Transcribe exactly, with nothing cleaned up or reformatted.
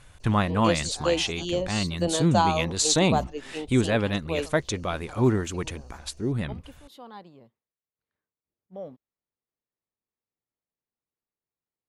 To my annoyance, my shade companion soon began to sing. He was evidently affected by the odors which had passed through him.